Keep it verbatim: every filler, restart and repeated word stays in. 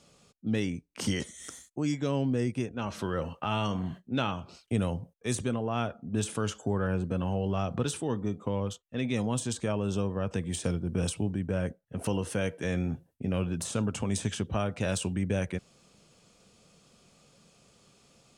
make it. We gonna make it. Nah, for real. Um, nah, you know, it's been a lot. This first quarter has been a whole lot, but it's for a good cause. And again, once this gala is over, I think you said it the best. We'll be back in full effect. And, you know, the December twenty-sixth podcast will be back in